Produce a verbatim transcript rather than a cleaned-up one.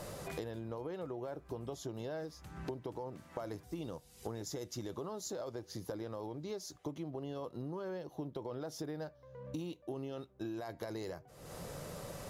en el noveno lugar con doce unidades, junto con Palestino. Universidad de Chile con once, Audax Italiano con diez, Coquimbo Unido nueve, junto con La Serena y Unión La Calera.